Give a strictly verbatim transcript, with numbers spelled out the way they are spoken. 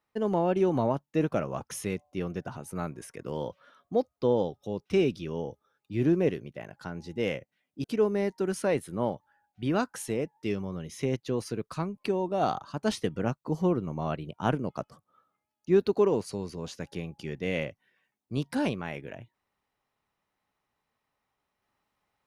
の周りを回ってるから惑星って呼んでたはずなんですけど、もっとこう定義を緩めるみたいな感じで、いちキロメートルサイズの微惑星っていうものに成長する環境が果たしてブラックホールの周りにあるのかというところを想像した研究で、にかいまえぐらい